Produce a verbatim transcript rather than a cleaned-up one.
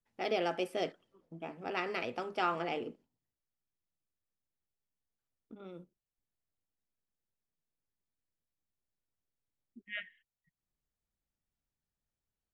แล้วเดี๋ยวเราไปเสิร์ชกันว่าร้านไหนต้องจองอะไรหรืออืม